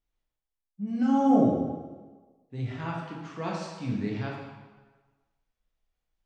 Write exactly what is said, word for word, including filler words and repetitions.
No, they have to trust you. They have